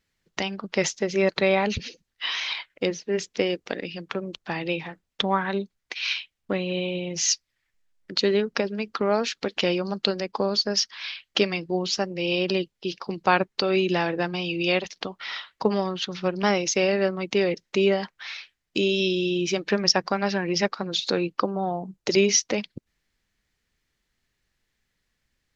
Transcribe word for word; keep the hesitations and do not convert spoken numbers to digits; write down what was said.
tengo que este sí es real. Es este, por ejemplo, mi pareja actual. Pues yo digo que es mi crush porque hay un montón de cosas que me gustan de él y, y comparto y la verdad me divierto. Como su forma de ser es muy divertida y siempre me saca una sonrisa cuando estoy como triste.